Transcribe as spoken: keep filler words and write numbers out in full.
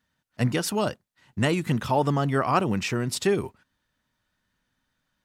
And guess what? Now you can call them on your auto insurance too.